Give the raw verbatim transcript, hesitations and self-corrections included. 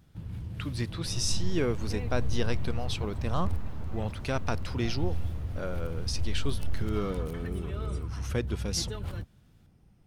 Toutes et tous ici, euh, vous n'êtes pas directement sur le terrain, ou en tout cas pas tous les jours. Euh, c'est quelque chose que euh, vous faites de façon